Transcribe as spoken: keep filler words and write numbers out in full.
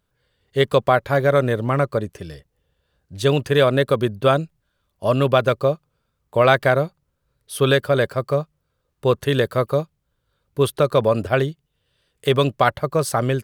ଏକ ପାଠାଗାର ନିର୍ମାଣ କରିଥିଲେ, ଯେଉଁଥିରେ ଅନେକ ବିଦ୍ୱାନ୍, ଅନୁବାଦକ, କଳାକାର, ସୁଲେଖ ଲେଖକ, ପୋଥି ଲେଖକ, ପୁସ୍ତକ ବନ୍ଧାଳୀ ଏବଂ ପାଠକ ସାମିଲ